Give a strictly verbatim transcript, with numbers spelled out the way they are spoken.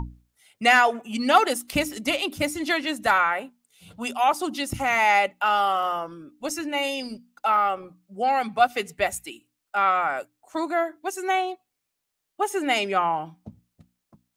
Now, you notice, Kiss didn't Kissinger just die? We also just had, um, what's his name? Um, Warren Buffett's bestie, uh, Kruger. What's his name? What's his name, y'all?